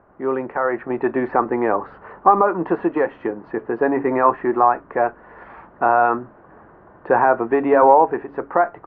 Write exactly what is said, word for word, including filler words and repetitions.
you'll encourage me to do something else. I'm open to suggestions. If there's anything else you'd like uh, um, to have a video of, if it's a practical